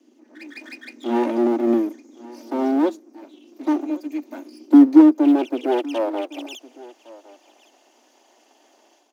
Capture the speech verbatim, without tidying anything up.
tiga koma tiga